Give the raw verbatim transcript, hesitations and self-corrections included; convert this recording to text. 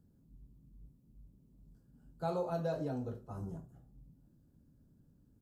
Kalau ada yang bertanya,